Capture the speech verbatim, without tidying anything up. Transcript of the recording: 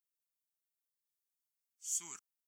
sur